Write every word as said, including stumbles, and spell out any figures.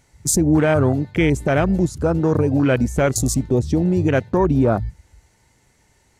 aseguraron que estarán buscando regularizar su situación migratoria